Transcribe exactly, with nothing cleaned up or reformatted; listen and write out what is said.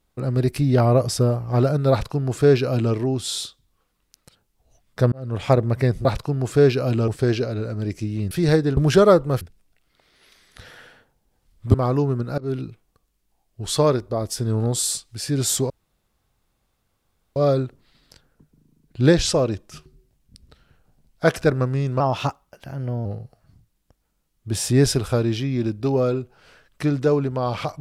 الأمريكية على رأسها، على أن راح تكون مفاجأة للروس، كما أنه الحرب ما كانت راح تكون مفاجأة لمفاجأة للأمريكيين. في هيدي مجرد ما بمعلومة من قبل وصارت بعد سنة ونص، بصير السؤال ليش صارت؟ أكثر من مين معه حق، لأنه بالسياسة الخارجية للدول كل دولة معها حق